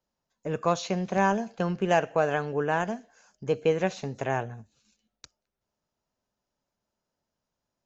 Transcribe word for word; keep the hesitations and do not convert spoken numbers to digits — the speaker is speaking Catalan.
El cos central té un pilar quadrangular de pedra central.